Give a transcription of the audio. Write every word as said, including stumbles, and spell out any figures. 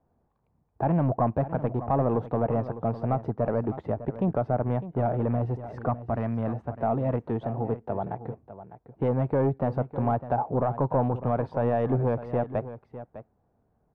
Tarinan mukaan Pekka teki palvelustoveriensa kanssa natsitervehdyksiä pitkin kasarmia ja ilmeisesti skapparien mielestä tämä oli erityisen huvittava näky. Lienekö yhteen sattuma, että ura kokoomusnuorissa jäi lyhyeksi ja Pekka